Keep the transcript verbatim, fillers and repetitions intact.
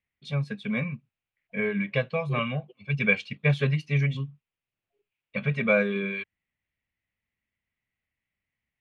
Tiens, cette semaine, heu, le quatorze Oui. normalement, en fait et bah, j'étais persuadé que c'était jeudi et en fait et bah, heu